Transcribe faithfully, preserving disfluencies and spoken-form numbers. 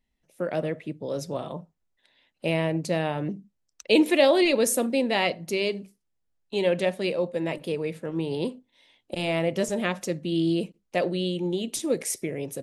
for other people as well. And um, infidelity was something that did, you know, definitely open that gateway for me. And it doesn't have to be that we need to experience a